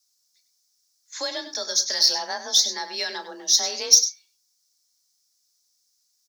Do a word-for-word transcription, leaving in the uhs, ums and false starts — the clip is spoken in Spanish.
Fueron todos trasladados en avión a Buenos Aires